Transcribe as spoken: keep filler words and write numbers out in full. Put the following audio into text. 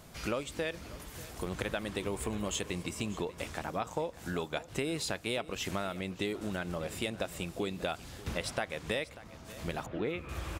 Cloyster, concretamente creo que fueron unos setenta y cinco escarabajos. Los gasté, saqué aproximadamente unas novecientas cincuenta Stacked Deck. Me la jugué